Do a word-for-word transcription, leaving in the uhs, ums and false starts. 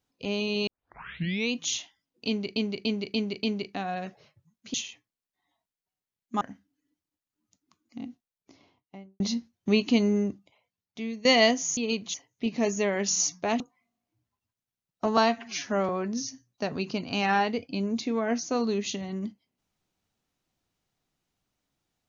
a pH in the in the in the in the in the uh pH monitor. Okay, and we can do this pH because there are special electrodes that we can add into our solution